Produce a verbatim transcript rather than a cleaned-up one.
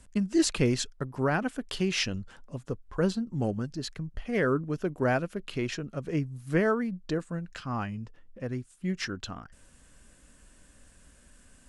In this case, a gratification of the present moment is compared with a gratification of a very different kind at a future time.